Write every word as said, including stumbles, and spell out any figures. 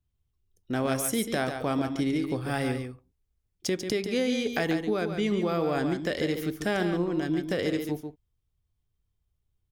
Na wa sita kwa matiririko hayo. Cheptegei alikuwa bingwa wa mita elfu tano na mita elfu